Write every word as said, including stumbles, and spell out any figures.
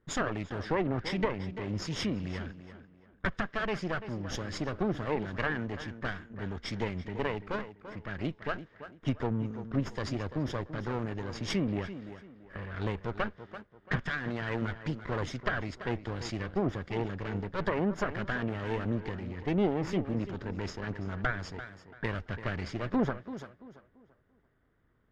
solito, cioè in Occidente, in Sicilia, attaccare Siracusa. Siracusa è la grande città dell'Occidente greco, città ricca, chi conquista Siracusa è padrone della Sicilia eh, all'epoca. Catania è una piccola città rispetto a Siracusa, che è la grande potenza. Catania è amica degli ateniesi, quindi potrebbe essere anche una base per attaccare Siracusa.